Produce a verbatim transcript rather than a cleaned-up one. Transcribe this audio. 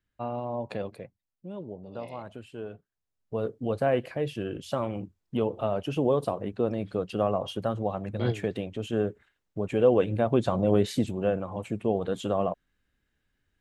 啊，OK OK，因为我们的话对，就是我我在开始上有呃，就是我有找了一个那个指导老师，但是我还没跟他确嗯定，就是我觉得我应该会找那位系主任，然后去做我的指导老。